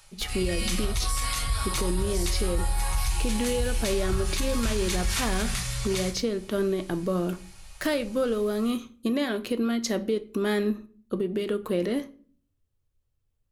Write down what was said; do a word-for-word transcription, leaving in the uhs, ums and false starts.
which we are beat with a me achiel. Kidwiro pa yamo tie mayela pa we achiel tone abor. Ka ibolo wangi ineno kid ma chabit man obibedo kwede